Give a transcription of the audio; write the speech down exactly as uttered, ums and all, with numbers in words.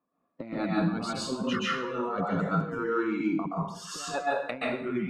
And my son Joshua, I got very upset, angry,